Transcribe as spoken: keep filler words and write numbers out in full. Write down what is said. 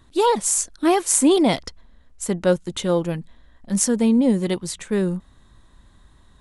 "Yes, I have seen it," said both the children, and so they knew that it was true.